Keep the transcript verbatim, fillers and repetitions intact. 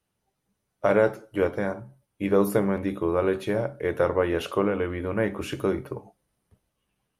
Harat joatean, Idauze-Mendiko udaletxea eta Arbailla eskola elebiduna ikusiko ditugu.